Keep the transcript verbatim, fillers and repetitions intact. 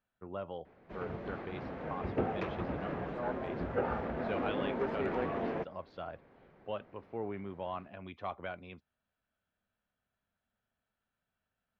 level for third base if possible, finishes the number of third base. So I like Gunnar Henderson's upside. But before we move on and we talk about names